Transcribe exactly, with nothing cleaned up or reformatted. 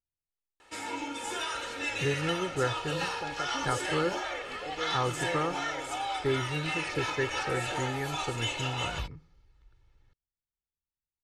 Linear regression, calculus, algebra, Bayesian statistics are ingredients of machine learning.